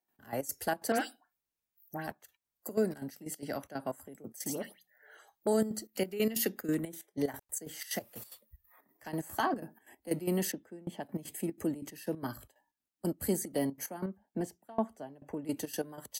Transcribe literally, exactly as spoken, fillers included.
Eisplatte, hat Grönland schließlich auch darauf reduziert. Und der dänische König lacht sich scheckig. Keine Frage, der dänische König hat nicht viel politische Macht. Und Präsident Trump missbraucht seine politische Macht